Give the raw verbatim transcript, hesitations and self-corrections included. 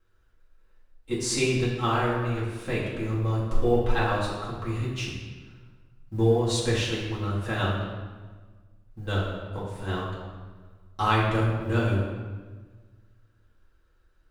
It seemed an irony of fate beyond my poor powers of comprehension, more especially when I found—no, not found—I don't know